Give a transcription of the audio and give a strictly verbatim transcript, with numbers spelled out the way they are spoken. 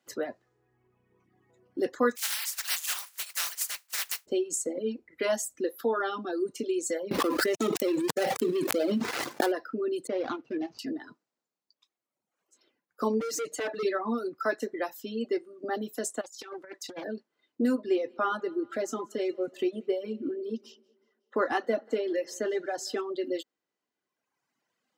web. Le portail de la journée dans le secteur de T I C reste le forum à utiliser pour présenter vos activités à la communauté internationale. Comme nous établirons une cartographie de vos manifestations virtuelles, n'oubliez pas de vous présenter votre idée unique pour adapter les célébrations de la